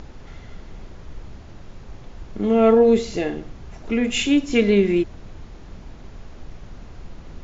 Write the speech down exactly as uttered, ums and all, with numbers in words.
Маруся, включи телевизор.